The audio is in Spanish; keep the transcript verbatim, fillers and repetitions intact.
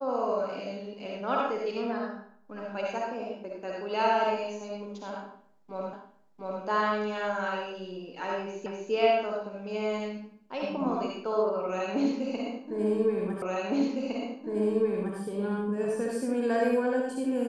el, el norte tiene una, unos paisajes espectaculares, hay mucha mon- montaña, hay, hay desiertos también, hay como de todo realmente. Sí, me imagino, Realmente. sí, me imagino. Debe ser similar igual a Chile.